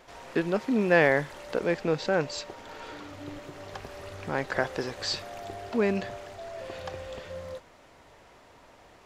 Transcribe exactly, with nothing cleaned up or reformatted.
There's nothing there. That makes no sense. Minecraft physics. Win.